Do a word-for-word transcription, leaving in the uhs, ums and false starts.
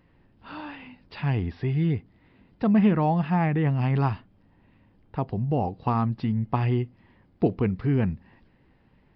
ใช่สิจะไม่ให้ร้องไห้ได้ยังไงล่ะถ้าผมบอกความจริงไปพวกเพื่อน